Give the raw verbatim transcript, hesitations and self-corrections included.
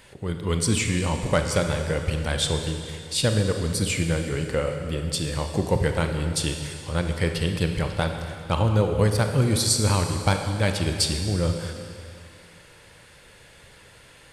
文文字区哈，不管是在哪个平台收听，下面的文字区呢有一个连结哈 ，Google 表单连结，好，那你可以填一填表单。然后呢，我会在二月十四号礼拜一那集的节目呢。